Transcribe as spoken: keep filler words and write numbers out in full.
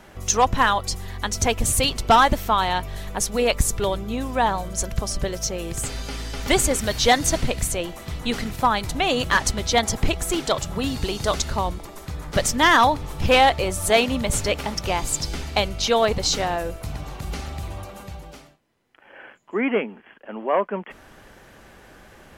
Drop out and take a seat by the fire as we explore new realms and possibilities. This is Magenta Pixie. You can find me at magenta pixie dot weebly dot com. But now, here is Zany Mystic and guest. Enjoy the show. Greetings and welcome to